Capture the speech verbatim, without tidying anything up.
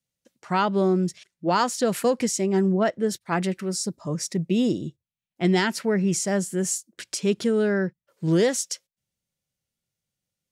problems while still focusing on what this project was supposed to be. And that's where he says this particular list